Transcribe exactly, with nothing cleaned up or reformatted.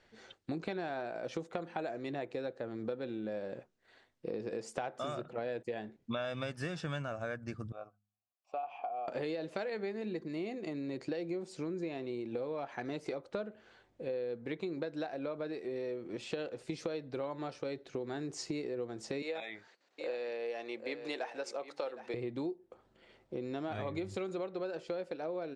ممكن اشوف كام حلقة منها كده كان من باب ال- استعادة اه، الذكريات يعني. ما ما يتزهقش منها الحاجات دي، خد بالك. صح. آه، هي الفرق بين الاتنين ان تلاقي جيم اوف ثرونز يعني اللي هو حماسي اكتر. بريكنج باد لا، اللي هو بادئ آه، شا- في شوية دراما، شوية رومانسي رومانسية. ايوه. آه، يعني بيبني الاحداث اكتر بهدوء. انما هو جيم اوف ايوه. ثرونز برضو بدأ شوية في الاول